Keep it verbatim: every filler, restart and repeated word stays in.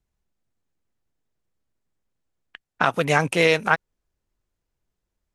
Ah, quindi anche,